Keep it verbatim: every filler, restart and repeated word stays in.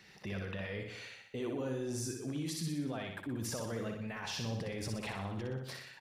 the other day. It was, we used to do like, we would celebrate like national days on the calendar.